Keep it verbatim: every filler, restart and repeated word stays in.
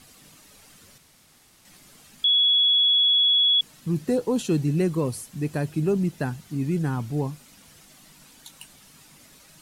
Rute Oshodi Lagos dịka kilomita iri na abụọ.